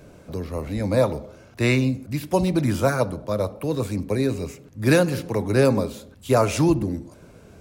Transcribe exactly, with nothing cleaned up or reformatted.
do Jorginho Melo, tem disponibilizado para todas as empresas grandes programas que ajudam